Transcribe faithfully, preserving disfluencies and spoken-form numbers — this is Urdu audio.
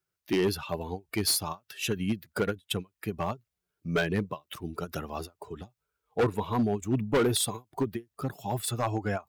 تیز ہواؤں کے ساتھ شدید گرج چمک کے بعد میں نے باتھ روم کا دروازہ کھولا اور وہاں موجود بڑے سانپ کو دیکھ کر خوف زدہ ہو گیا۔